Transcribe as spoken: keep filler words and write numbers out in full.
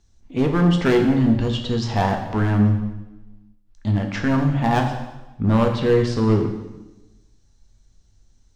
Abram straightened and pitched his hat brim in a trim half-military salute.